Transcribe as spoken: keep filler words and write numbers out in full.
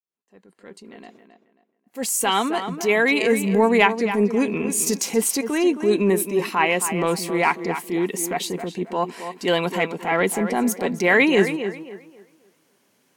type of protein in it. For some, For some dairy, dairy is more reactive, more reactive than gluten. gluten. Statistically, gluten is the highest, highest most reactive, reactive food, especially, especially for people dealing with hypothyroid symptoms, but dairy is